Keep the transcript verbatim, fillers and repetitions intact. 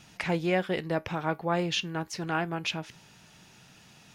Karriere in der paraguayischen Nationalmannschaft